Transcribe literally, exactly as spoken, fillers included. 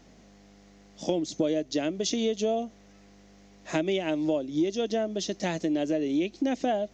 خمس باید جمع بشه یه جا، همه اموال یه جا جمع بشه تحت نظر یک نفر